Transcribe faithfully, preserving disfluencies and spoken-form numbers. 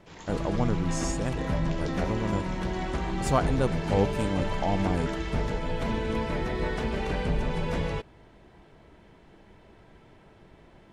I, I want to reset it. Like, I don't want to. So I end up bulking like all my.